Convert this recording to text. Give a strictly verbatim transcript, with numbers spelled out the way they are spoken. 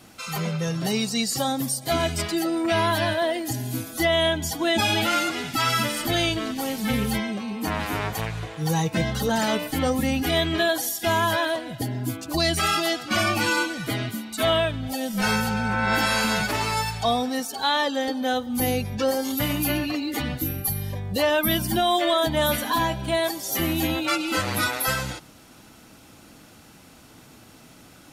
When the lazy sun starts to rise, dance with me, swing with me, like a cloud floating in the sky. Twist with me, turn with me, on this island of make-believe. There is no one else I can see.